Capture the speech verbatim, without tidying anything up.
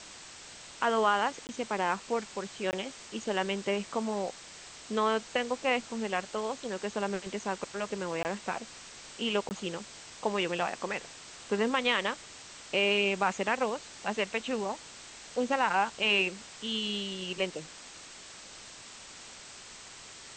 adobadas y separadas por porciones y solamente es como, no tengo que descongelar todo, sino que solamente saco lo que me voy a gastar y lo cocino como yo me lo voy a comer. Entonces mañana eh, va a ser arroz, va a ser pechuga, ensalada eh, y lentejas.